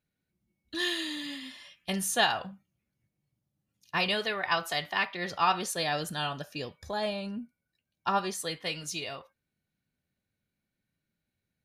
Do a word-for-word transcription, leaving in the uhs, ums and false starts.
And so, I know there were outside factors. Obviously, I was not on the field playing. Obviously, things, you know